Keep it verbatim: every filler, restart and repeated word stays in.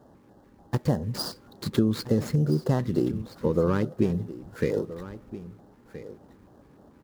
Attempts to choose a single candidate for the right wing failed.